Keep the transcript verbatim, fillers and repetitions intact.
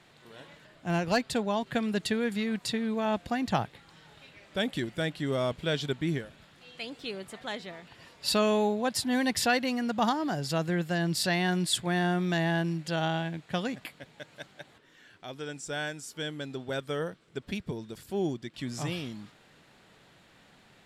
Correct. And I'd like to welcome the two of you to uh, Plane Talk. Thank you. Thank you. Uh, pleasure to be here. Thank you. It's a pleasure. So what's new and exciting in the Bahamas other than sand, swim, and uh, Khalik? Other than sand, swim, and the weather, the people, the food, the cuisine. Oh.